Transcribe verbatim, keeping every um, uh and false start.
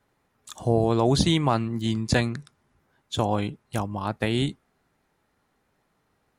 何老師問現正在油麻地